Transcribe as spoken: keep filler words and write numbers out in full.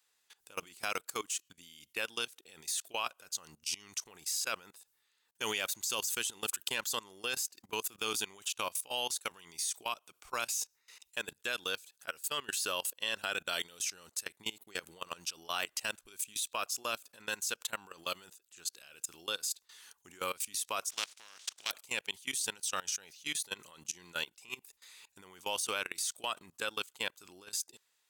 That'll be how to coach the deadlift and the squat. That's on June twenty-seventh. Then we have some self-sufficient lifter camps on the list, both of those in Wichita Falls, covering the squat, the press, and the deadlift, how to film yourself, and how to diagnose your own technique. We have one on July tenth with a few spots left, and then September eleventh just added to the list. We do have a few spots left for our squat camp in Houston at Starting Strength Houston on June nineteenth, and then we've also added a squat and deadlift camp to the list